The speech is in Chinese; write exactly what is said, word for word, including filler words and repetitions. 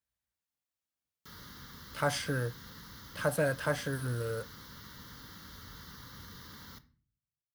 它是它在它是